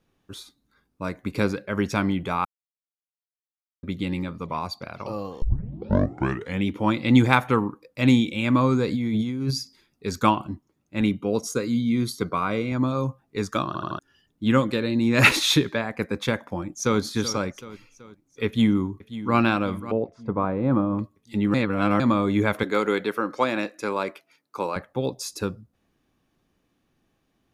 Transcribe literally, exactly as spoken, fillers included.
Like, because every time you die, the beginning of the boss battle. Oh. At any point, and you have to, any ammo that you use is gone. Any bolts that you use to buy ammo is gone. You don't get any of that shit back at the checkpoint. So it's just so, like, so, so, if you if you run out of bolts to buy ammo, and you run out of ammo, you have to go to a different planet to like collect bolts to